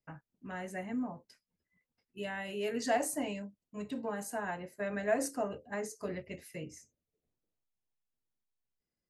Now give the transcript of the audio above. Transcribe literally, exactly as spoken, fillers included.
mas é remoto. E aí ele já é sênior. Muito bom essa área. Foi a melhor escolha, a escolha que ele fez.